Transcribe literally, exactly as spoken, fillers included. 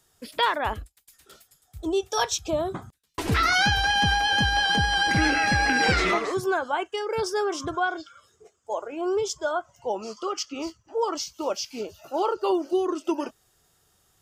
Stara. Ini točke. Узнавай-ка раздаваш добър корен неща, коми точки, морщ точки. Орка в гору с добър.